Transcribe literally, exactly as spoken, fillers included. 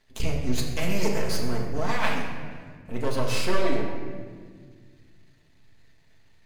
You can't use any of this. I'm like, why? And he goes, I'll show you.